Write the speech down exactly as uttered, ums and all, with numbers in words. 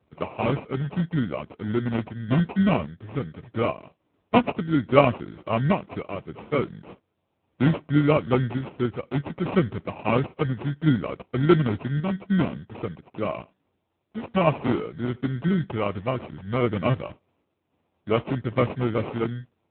The House of the Students eliminating ninety-nine percent of data. After the data are not the other things. This daylight lenses data eighty percent of the highest energy daylight, eliminating ninety-nine percent of data. This past year, there have been due to our devices more than ever. Less interpersonal wrestling,